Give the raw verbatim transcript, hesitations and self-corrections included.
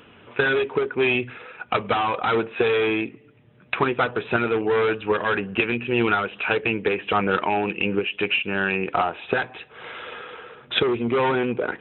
fairly quickly. About, I would say, twenty-five percent of the words were already given to me when I was typing based on their own English dictionary uh, set. So we can go in back